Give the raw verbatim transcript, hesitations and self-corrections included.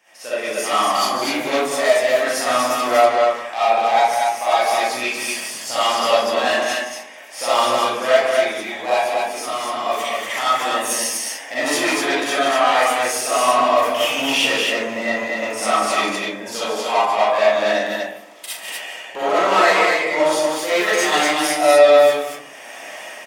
study the Psalms. We've looked at different Psalms throughout uh, the past five, six weeks. Psalms of lament, Psalms of refuge, left with the Psalm of confidence. And this week we're going to turn our eyes to the Psalm of kingship in, in, in Psalm two. So we'll talk about that in a minute. But one of my most favorite times of